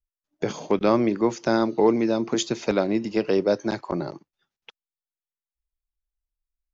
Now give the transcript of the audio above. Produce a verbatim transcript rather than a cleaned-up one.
به خدا میگفتم قول میدم پشت فلانی دیگه غیبت نکنم.